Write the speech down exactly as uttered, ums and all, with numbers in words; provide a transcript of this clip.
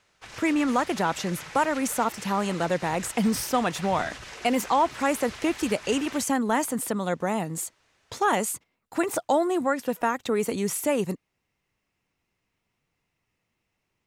premium luggage options, buttery soft Italian leather bags, and so much more. And is all priced at fifty to eighty percent less than similar brands. Plus, Quince only works with factories that use safe and